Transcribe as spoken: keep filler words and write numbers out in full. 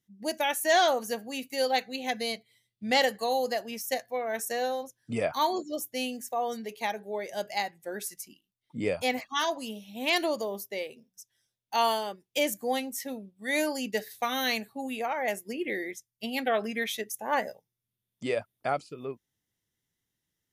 with ourselves if we feel like we haven't met a goal that we've set for ourselves. Yeah. All of those things fall in the category of adversity. Yeah. And how we handle those things um, is going to really define who we are as leaders and our leadership style. Yeah, absolutely.